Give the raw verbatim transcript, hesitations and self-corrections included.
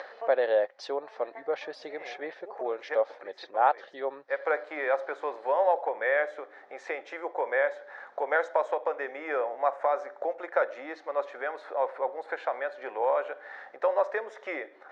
bei der Reaktion von überschüssigem Schwefelkohlenstoff mit Natrium. É para que as pessoas vão ao comércio, incentive o comércio. O comércio passou a pandemia, uma fase complicadíssima, nós tivemos alguns fechamentos de loja. Então nós temos que